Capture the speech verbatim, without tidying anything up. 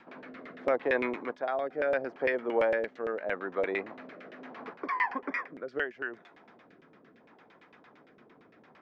Fucking Metallica has paved the way for everybody. That's very true.